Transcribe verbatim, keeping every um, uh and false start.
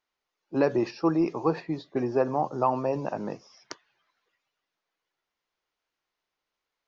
L'abbé Chollet refuse que les Allemands l'emmènent à Metz.